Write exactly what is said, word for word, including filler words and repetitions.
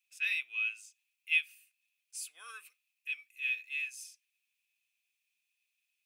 say was, if Swerve is